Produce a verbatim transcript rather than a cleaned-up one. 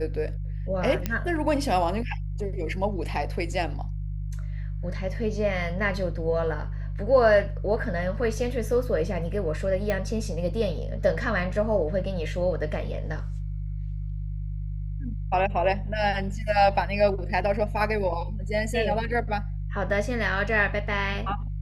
对对。哇，哎，那那如果你喜欢王俊凯，就是有什么舞台推荐吗？舞台推荐那就多了。不过我可能会先去搜索一下你给我说的易烊千玺那个电影，等看完之后我会跟你说我的感言的。好嘞，好嘞，那你记得把那个舞台到时候发给我。那今天先聊哎，到这儿吧。好的，先聊到这儿，拜拜。好。